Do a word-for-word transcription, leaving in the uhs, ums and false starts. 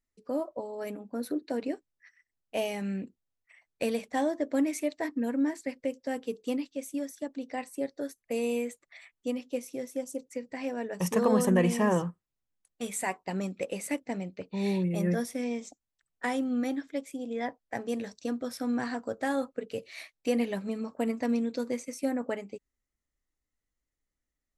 o en un consultorio, eh, el Estado te pone ciertas normas respecto a que tienes que sí o sí aplicar ciertos test, tienes que sí o sí hacer ciertas evaluaciones. Está como estandarizado. Exactamente, exactamente. Uy, uy. Entonces, hay menos flexibilidad, también los tiempos son más acotados porque tienes los mismos cuarenta minutos de sesión o cuarenta y